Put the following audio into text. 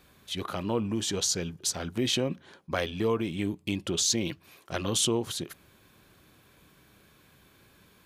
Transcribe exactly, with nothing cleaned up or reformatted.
You cannot lose your salvation by luring you into sin. And also